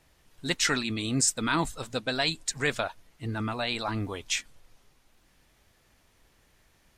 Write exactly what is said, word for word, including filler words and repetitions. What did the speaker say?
literally means the mouth of the Belait River in the Malay language.